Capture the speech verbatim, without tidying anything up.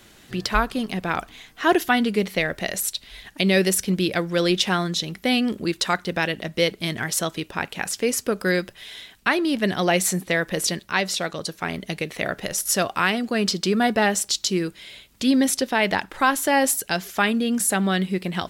be talking about how to find a good therapist. I know this can be a really challenging thing. We've talked about it a bit in our Selfie Podcast Facebook group. I'm even a licensed therapist and I've struggled to find a good therapist. So I am going to do my best to demystify that process of finding someone who can help